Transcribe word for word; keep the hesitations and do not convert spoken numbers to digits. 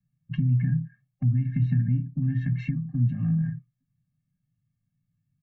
química, pogué fer servir una secció congelada.